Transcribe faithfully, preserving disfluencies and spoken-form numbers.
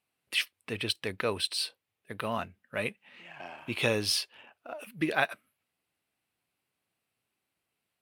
they're just they're ghosts. They're gone, right? Yeah. Because uh, be, I,